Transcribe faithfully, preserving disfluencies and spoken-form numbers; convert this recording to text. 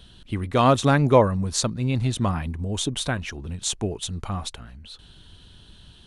He regards Llangorren with something in his mind more substantial than its sports and pastimes.